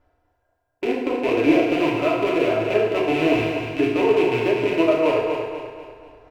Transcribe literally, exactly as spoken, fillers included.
Esto podría ser un rasgo de ancestro común de todos los insectos voladores.